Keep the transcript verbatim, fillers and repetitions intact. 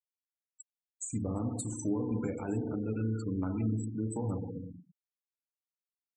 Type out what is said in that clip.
Sie waren zuvor wie bei allen anderen schon lange nicht mehr vorhanden.